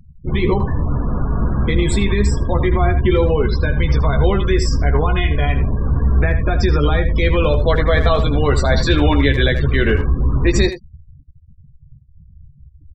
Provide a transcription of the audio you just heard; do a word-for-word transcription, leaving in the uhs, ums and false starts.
Free hook. Can you see this? forty-five kilovolts. That means if I hold this at one end and that touches a live cable of forty-five thousand volts, I still won't get electrocuted. This is